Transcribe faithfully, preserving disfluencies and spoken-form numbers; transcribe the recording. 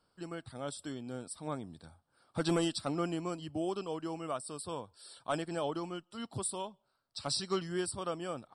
림을 당할 수도 있는 상황입니다. 하지만 이 장로님은 이 모든 어려움을 맞서서 아니 그냥 어려움을 뚫고서 자식을 위해서라면